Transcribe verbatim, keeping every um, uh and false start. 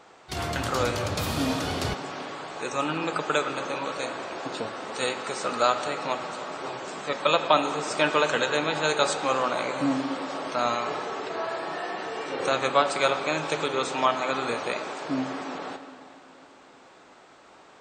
ते दोनों में कपड़े बने थे वो थे। अच्छा। तो एक सरदार था एक फिर पहले पाँच दस सेकंड पहले खड़े थे मैं शायद कस्टमर होना है तो तो फिर बाद च गल कहते जो सामान है तो देते